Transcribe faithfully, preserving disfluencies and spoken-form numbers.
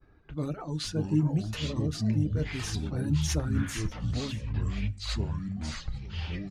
war außerdem Mitherausgeber des Fanzines